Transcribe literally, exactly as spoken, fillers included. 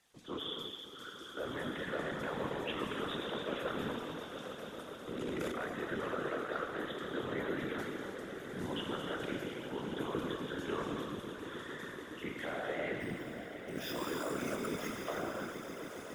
Realmente lamentamos mucho lo que nos está pasando y ayer de la hora de la tarde, después del mediodía, hemos puesto aquí control de un señor que cae sobre la vía principal